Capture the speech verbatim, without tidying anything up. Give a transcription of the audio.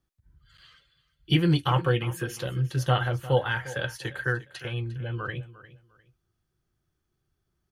Even the operating system does not have full access to curtained memory.